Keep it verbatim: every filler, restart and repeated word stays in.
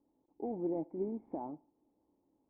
orättvisa